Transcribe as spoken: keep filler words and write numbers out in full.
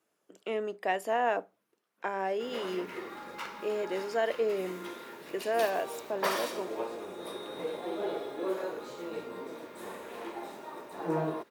En mi casa hay eh, de esos, ar- em, de esas palmeras como